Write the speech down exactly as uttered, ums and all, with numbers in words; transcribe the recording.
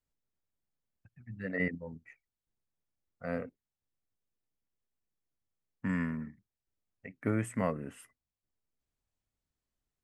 Bir deneyim olmuş. Evet. Hmm. E, göğüs mü alıyorsun?